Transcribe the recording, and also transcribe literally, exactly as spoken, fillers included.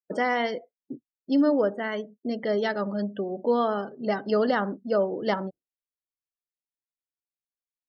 我在因为我在那个亚岗昆读过两有两有两